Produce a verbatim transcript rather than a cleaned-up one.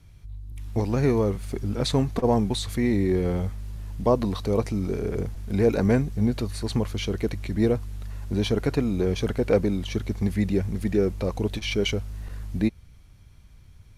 والله هو في الأسهم طبعا، بص في آه، بعض الاختيارات ال- اللي هي الأمان، إن أنت تستثمر في الشركات الكبيرة، زي شركات ال- شركات أبل، شركة نيفيديا نيفيديا بتاع كروت الشاشة دي.